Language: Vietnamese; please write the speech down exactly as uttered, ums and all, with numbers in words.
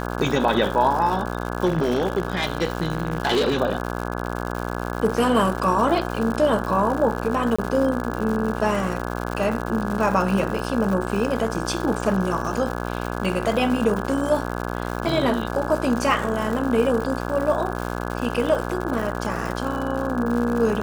bình thường bảo hiểm có công bố công khai những cái tài liệu như vậy ạ? Thực ra là có đấy, tức là có một cái ban đầu tư và cái và bảo hiểm ấy, khi mà nộp phí người ta chỉ trích một phần nhỏ thôi để người ta đem đi đầu tư. Thế nên là cũng có tình trạng là năm đấy đầu tư thua lỗ thì cái lợi tức mà trả cho người đầu